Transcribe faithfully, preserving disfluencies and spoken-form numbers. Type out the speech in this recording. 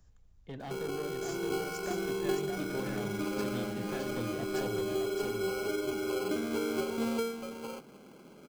In other words, start preparing people now to be effectively October.